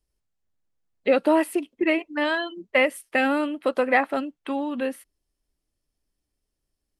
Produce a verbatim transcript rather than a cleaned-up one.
Eu tô assim treinando, testando, fotografando tudo, assim.